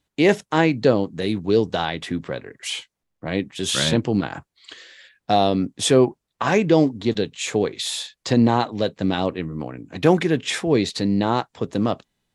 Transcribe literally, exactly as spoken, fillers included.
If I don't, they will die to predators, right? Just right. simple math. Um, so I don't get a choice to not let them out every morning. I don't get a choice to not put them up.